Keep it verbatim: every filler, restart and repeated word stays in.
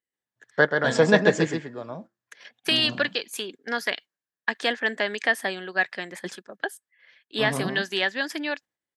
Pe pero en Eso es en ese en específico. específico, ¿no? Sí, Mm. porque sí, no sé, aquí al frente de mi casa hay un lugar que vende salchipapas, y hace Ujú. unos días vi a un señor